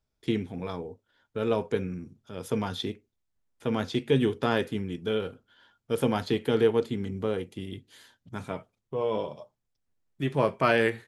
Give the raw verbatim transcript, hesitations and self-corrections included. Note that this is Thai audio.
ทีมของเราแล้วเราเป็นสมาชิกสมาชิกก็อยู่ใต้ทีมลีดเดอร์แล้วสมาชิกก็เรียกว่าทีมเมมเบอร์อีกทีนะครับก็รีพอร์ตไป